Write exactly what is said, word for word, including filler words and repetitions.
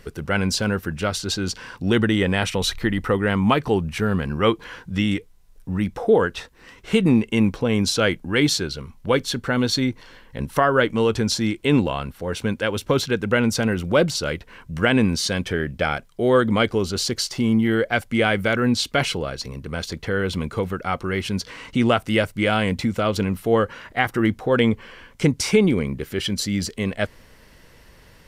With the Brennan Center for Justice's Liberty and National Security Program, Michael German wrote the report, Hidden in Plain Sight: Racism, White Supremacy, and Far-Right Militancy in Law Enforcement. That was posted at the Brennan Center's website, brennan center dot org. Michael is a sixteen-year F B I veteran specializing in domestic terrorism and covert operations. He left the F B I in two thousand four after reporting continuing deficiencies in F B I